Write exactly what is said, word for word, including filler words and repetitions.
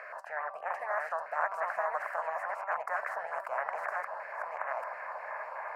During the International Bats and Hall of Fame induction weekend in